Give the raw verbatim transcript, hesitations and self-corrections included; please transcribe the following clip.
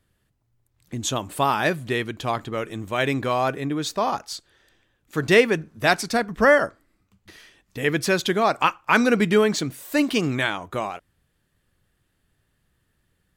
In Psalm five, David talked about inviting God into his thoughts. For David, that's a type of prayer. David says to God, I- I'm going to be doing some thinking now, God.